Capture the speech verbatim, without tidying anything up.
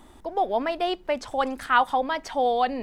ก็บอกว่าไม่ได้ไปชนเขาเขามาชน